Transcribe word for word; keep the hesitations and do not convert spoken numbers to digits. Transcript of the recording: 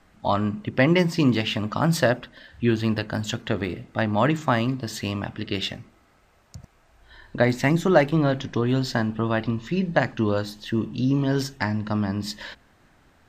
on dependency injection concept using the constructor way by modifying the same application. Guys, thanks for liking our tutorials and providing feedback to us through emails and comments.